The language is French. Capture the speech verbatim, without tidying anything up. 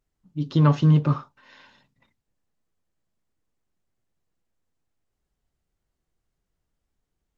et qui n'en finit pas.